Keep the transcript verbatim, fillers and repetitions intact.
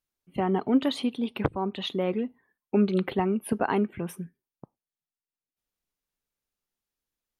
ferner unterschiedlich geformte Schlägel, um den Klang zu beeinflussen.